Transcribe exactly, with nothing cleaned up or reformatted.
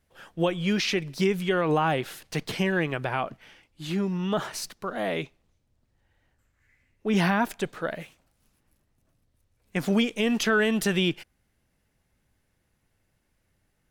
what you should give your life to caring about, you must pray. We have to pray. If we enter into the